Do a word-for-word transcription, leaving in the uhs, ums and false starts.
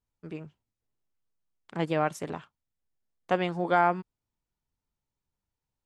Bien, a llevársela. También jugábamos